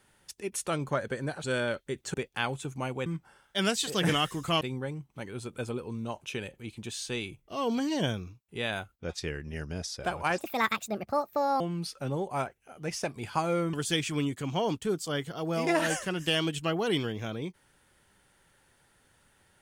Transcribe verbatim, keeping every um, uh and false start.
It stung quite a bit, and that was a, it took it out of my whim. And that's just like an awkward comedy ring. Like there's a, there's a little notch in it where you can just see. Oh man, yeah. That's your near miss. That I had to fill out accident report forms and all. I, they sent me home. Conversation when you come home too. It's like, oh, well, yeah. I kind of damaged my wedding ring, honey.